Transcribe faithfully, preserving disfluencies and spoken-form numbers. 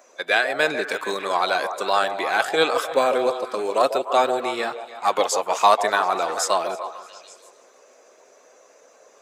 دائما لتكونوا على اطلاع بآخر الأخبار والتطورات القانونية عبر صفحاتنا على وسائل